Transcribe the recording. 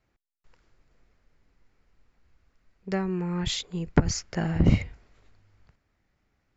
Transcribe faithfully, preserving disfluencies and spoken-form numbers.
домашний поставь